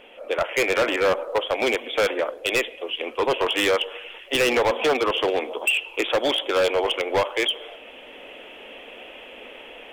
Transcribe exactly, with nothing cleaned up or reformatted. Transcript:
de la generalidad, cosa muy necesaria en estos y en todos los días, y la innovación de los segundos, esa búsqueda de nuevos lenguajes